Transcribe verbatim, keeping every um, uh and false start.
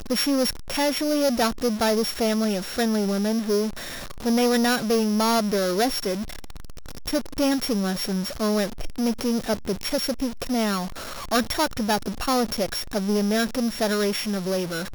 but she was casually adopted by this family of friendly women who, when they were not being mobbed or arrested, took dancing lessons or went picnicking up the Chesapeake Canal or talked about the politics of the American Federation of Labor.